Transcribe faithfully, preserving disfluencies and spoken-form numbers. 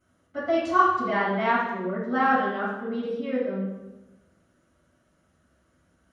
but they talked about it afterward loud enough for me to hear them.